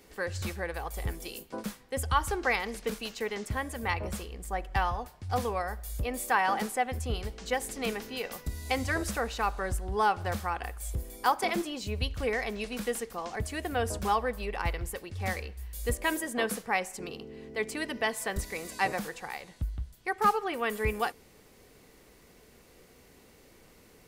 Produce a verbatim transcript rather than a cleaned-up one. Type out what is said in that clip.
First, you've heard of Elta M D. This awesome brand has been featured in tons of magazines like Elle, Allure, InStyle, and seventeen, just to name a few. And Dermstore shoppers love their products. Elta M D's U V Clear and U V Physical are two of the most well-reviewed items that we carry. This comes as no surprise to me. They're two of the best sunscreens I've ever tried. You're probably wondering what